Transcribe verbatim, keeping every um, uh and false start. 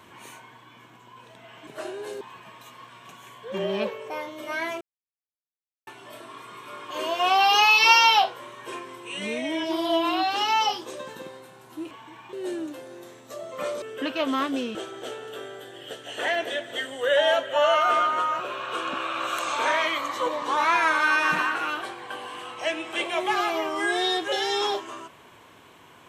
Nè. Look at mommy. And if you ever change your mind and think about